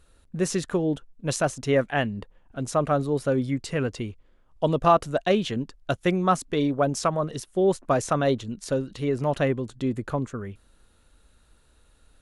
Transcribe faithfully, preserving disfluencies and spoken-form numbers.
This is called necessity of end, and sometimes also utility. On the part of the agent, a thing must be when someone is forced by some agent so that he is not able to do the contrary.